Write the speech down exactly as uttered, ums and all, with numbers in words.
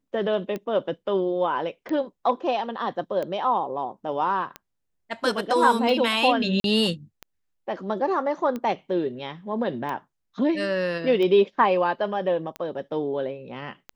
จะเดินไปเปิดประตูอ่ะอะไรคือโอเคมันอาจจะเปิดไม่ออกหรอกแต่ว่าแต่เปิคือมันดประตูก็ทำให้มีไหมทุกคนมีแต่มันก็ทำให้คนแตกตื่นไงว่าเหมือนแบบเฮ้ยเออยู่อดีๆใครวะจะมาเดินมาเปิดประตูอะไรอย่างเงี้ย